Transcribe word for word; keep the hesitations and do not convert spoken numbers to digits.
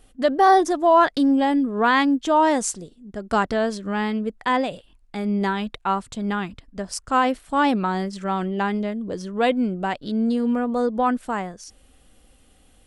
The bells of all England rang joyously, the gutters ran with allay, and night after night the sky five miles round London was reddened by innumerable bonfires.